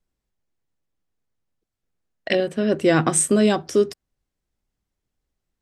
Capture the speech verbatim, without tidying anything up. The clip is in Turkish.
Evet, evet, ya aslında yaptığı